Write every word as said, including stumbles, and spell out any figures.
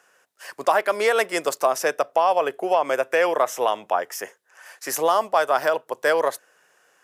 Mutta aika mielenkiintoista on se, että Paavali kuvaa meitä teuraslampaiksi. Siis lampaita on helppo teurastaa.